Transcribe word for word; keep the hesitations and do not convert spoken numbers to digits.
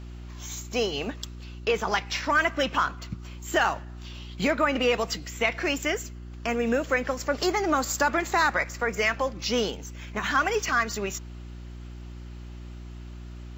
steam is electronically pumped. So you're going to be able to set creases and remove wrinkles from even the most stubborn fabrics, for example, jeans. Now, how many times do we